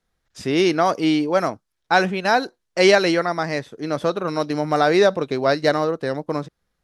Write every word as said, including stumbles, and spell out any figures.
Sí, ¿no? Y bueno, al final ella leyó nada más eso y nosotros no nos dimos mala vida porque igual ya nosotros teníamos conocimiento.